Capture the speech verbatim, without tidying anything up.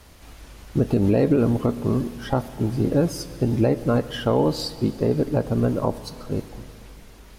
Mit dem Label im Rücken schafften sie es, in Late-Night-Shows wie David Letterman aufzutreten.